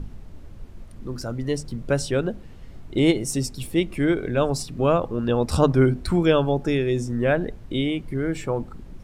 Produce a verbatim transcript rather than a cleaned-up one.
Donc c'est un business qui me passionne. Et c'est ce qui fait que là, en six mois, on est en train de tout réinventer Resignal et que je suis en...